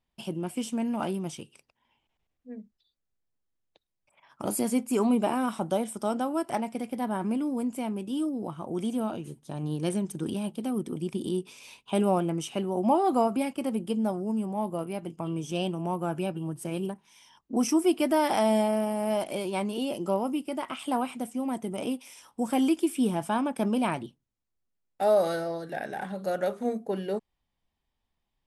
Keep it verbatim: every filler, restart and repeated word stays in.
واحد ما فيش منه اي مشاكل. مم. خلاص يا ستي، قومي بقى حضري الفطار دوت، انا كده كده بعمله وانتي اعمليه وهقولي لي رايك، يعني لازم تدوقيها كده وتقولي لي ايه، حلوه ولا مش حلوه. ومره جاوبيها كده بالجبنه الرومي، ومره جاوبيها بالبارميجان، ومره جاوبيها بالموتزاريلا، وشوفي كده آه آه، يعني ايه، جاوبي كده احلى واحده فيهم هتبقى ايه، وخليكي فيها فاهمه، كملي عليها. اه اه، لا لا، هجربهم كلهم.